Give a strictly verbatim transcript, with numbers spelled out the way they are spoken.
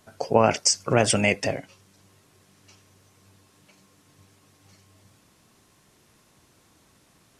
A quartz resonator.